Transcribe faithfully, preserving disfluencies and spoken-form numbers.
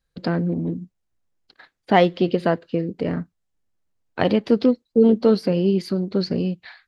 पता नहीं। साइकी के साथ खेलते हैं। अरे तो तू सुन तो सही, सुन तो सही।